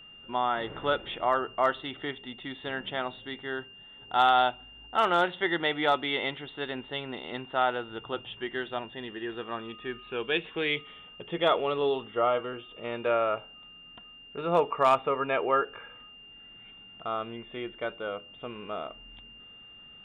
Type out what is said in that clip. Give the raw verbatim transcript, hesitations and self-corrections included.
my Klipsch R C fifty-two center channel speaker. Uh, I don't know, I just figured maybe I'll be interested in seeing the inside of the Klipsch speakers. I don't see any videos of it on YouTube. So basically, I took out one of the little drivers, and uh, there's a whole crossover network. Um, you can see it's got the some uh,